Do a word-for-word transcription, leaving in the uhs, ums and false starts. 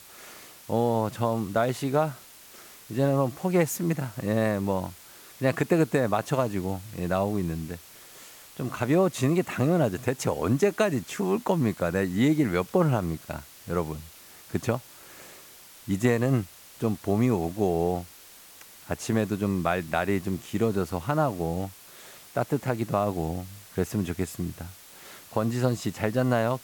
어, 저 날씨가 이제는 포기했습니다. 예, 뭐 그냥 그때그때 맞춰가지고 예, 나오고 있는데 좀 가벼워지는 게 당연하죠. 대체 언제까지 추울 겁니까? 내가 이 얘기를 몇 번을 합니까? 여러분. 그쵸? 이제는 좀 봄이 오고 아침에도 좀 말, 날이 좀 길어져서 환하고 따뜻하기도 하고 그랬으면 좋겠습니다. 권지선 씨 잘 잤나요?